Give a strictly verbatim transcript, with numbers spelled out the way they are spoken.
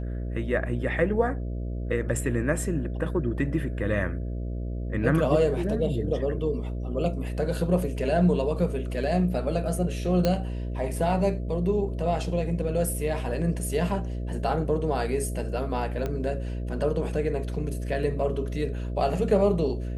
هي هي حلوه، آه، بس للناس اللي بتاخد وتدي في الكلام، انما فكرة اه غير هي كده محتاجة هي خبرة مش حلوه. برضو، مح- انا بقول لك محتاجة خبرة في الكلام ولباقة في الكلام. فبقول لك اصلا الشغل ده هيساعدك برضو تبع شغلك انت بقى اللي هو السياحة، لان انت السياحة هتتعامل برضو مع جيست، هتتعامل مع كلام من ده. فانت برضو محتاج انك تكون بتتكلم برضو كتير. وعلى فكرة برضو